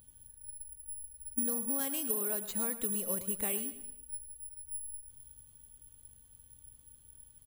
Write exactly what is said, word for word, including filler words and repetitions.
নোহোৱানে গৌৰঝৰ তুমি অধিকাৰী?